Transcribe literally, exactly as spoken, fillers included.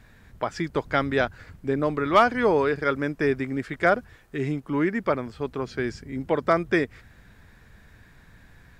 Pasitos cambia de nombre el barrio, es realmente dignificar, es incluir, y para nosotros es importante